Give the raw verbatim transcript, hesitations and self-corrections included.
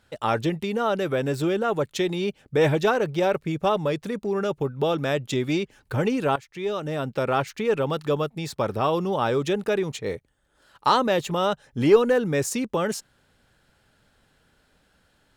Argentina અને Venezuela વચ્ચેની બે હજાર અગિયાર ફિફા મૈત્રીપૂર્ણ ફૂટબોલ મેચ જેવી ઘણી રાષ્ટ્રીય અને આંતરરાષ્ટ્રીય રમતગમતની સ્પર્ધાઓનું આયોજન કર્યું છે. આ મેચમાં લિયોનેલ મેસ્સી પણ